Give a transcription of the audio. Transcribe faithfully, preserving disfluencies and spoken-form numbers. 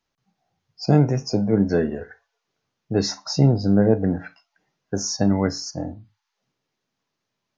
Sanda i tetteddu Lezzayer? D asteqsi i nezmer ad d-nefk ass-a n wass-a.